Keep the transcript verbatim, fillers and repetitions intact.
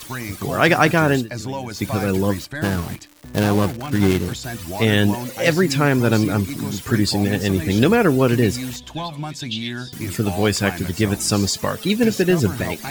I, I got into as low as because I love sound and I love creating. And every time that I'm, I'm producing anything, no matter what it is, for the voice actor to give it some spark, even if it is a bank.